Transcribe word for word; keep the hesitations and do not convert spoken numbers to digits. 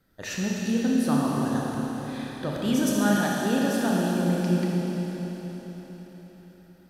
Schmidt ihren Sommerurlaub. Doch dieses Mal hat jedes Familienmitglied